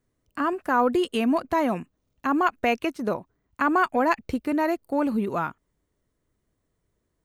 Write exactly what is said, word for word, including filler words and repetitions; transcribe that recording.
ᱟᱢ ᱠᱟᱹᱣᱰᱤ ᱮᱢᱚᱜ ᱛᱟᱭᱚᱢ, ᱟᱢᱟᱜ ᱯᱮᱠᱮᱡ ᱫᱚ ᱟᱢᱟᱜ ᱚᱲᱟᱜ ᱴᱷᱤᱠᱟᱹᱱᱟ ᱨᱮ ᱠᱳᱞ ᱦᱩᱭᱩᱜᱼᱟ ᱾